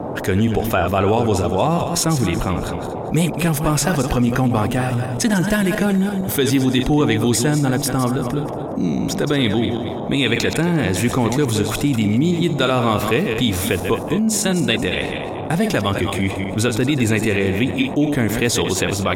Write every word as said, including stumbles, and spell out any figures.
Reconnu pour faire valoir vos avoirs sans vous les prendre. Mais quand vous pensez à votre premier compte bancaire, tu sais, dans le temps à l'école, vous faisiez vos dépôts avec vos scènes dans la petite enveloppe. Là. Hmm, c'était bien beau. Mais avec le temps, ce vieux compte-là vous a coûté des milliers de dollars en frais, puis vous ne faites pas une scène d'intérêt. Avec la banque Q, vous obtenez des intérêts élevés et aucun frais sur vos services bancaires.